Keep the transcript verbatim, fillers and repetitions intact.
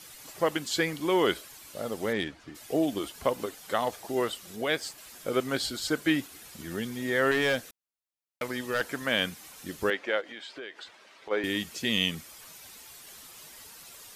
club in Saint Louis. By the way, it's the oldest public golf course west of the Mississippi. You're in the area, I highly recommend you break out your sticks, play eighteen.